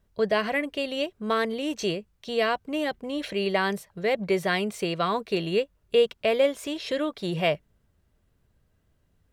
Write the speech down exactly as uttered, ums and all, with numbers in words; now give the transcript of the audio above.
उदाहरण के लिए मान लीजिए कि आपने अपनी फ़्रीलांस वेब डिज़ाइन सेवाओं के लिए एक एल एल सी शुरू की है।